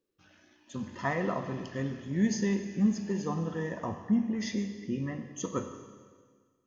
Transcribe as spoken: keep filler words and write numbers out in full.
zum Teil auf religiöse, insbesondere auf biblische Themen zurück.